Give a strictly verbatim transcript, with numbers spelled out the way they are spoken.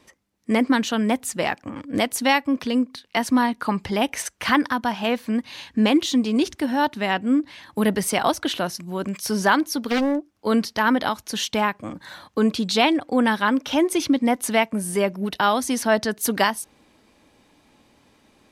nennt man schon Netzwerken. Netzwerken klingt erstmal komplex, kann aber helfen, Menschen, die nicht gehört werden oder bisher ausgeschlossen wurden, zusammenzubringen und damit auch zu stärken. Und Tidjane Onaran kennt sich mit Netzwerken sehr gut aus. Sie ist heute zu Gast.